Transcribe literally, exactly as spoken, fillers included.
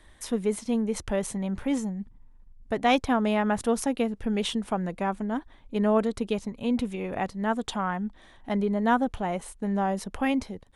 for visiting this person in prison, but they tell me I must also get permission from the governor in order to get an interview at another time and in another place than those appointed.